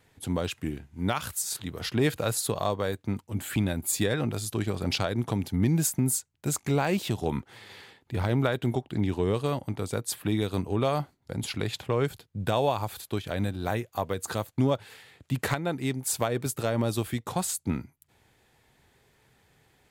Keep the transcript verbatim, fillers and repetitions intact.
zum Beispiel nachts lieber schläft, als zu arbeiten und finanziell, und das ist durchaus entscheidend, kommt mindestens das Gleiche rum. Die Heimleitung guckt in die Röhre und ersetzt Pflegerin Ulla, wenn es schlecht läuft, dauerhaft durch eine Leiharbeitskraft. Nur, die kann dann eben zwei bis dreimal so viel kosten.